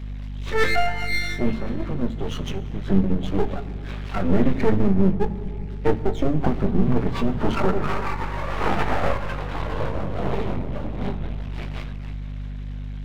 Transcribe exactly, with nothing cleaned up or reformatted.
Los audífonos de sus oficinas eslogan América y el mundo, estación cuatro mil novecientos cuarenta.